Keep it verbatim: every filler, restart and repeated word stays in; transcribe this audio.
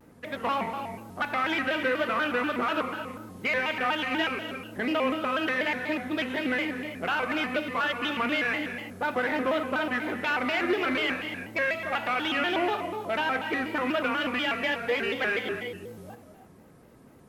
election में राजनीतिक party बने हैं, तब हिंदुस्तान सरकार ने भी बने कि अकाली दल को राष्ट्रीय संविधान दिया गया देश में